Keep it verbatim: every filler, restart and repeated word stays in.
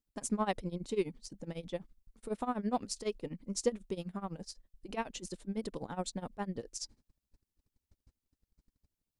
That's my opinion too, said the Major. For if I am not mistaken, instead of being harmless, the Gauchos are formidable out-and-out bandits.